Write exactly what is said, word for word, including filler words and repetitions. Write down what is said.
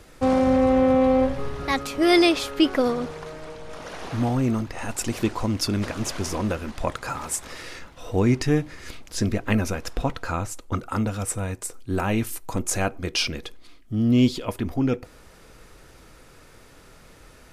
Natürlich Spiko. Moin und herzlich willkommen zu einem ganz besonderen Podcast. Heute sind wir einerseits Podcast und andererseits Live-Konzertmitschnitt. Nicht auf dem hundert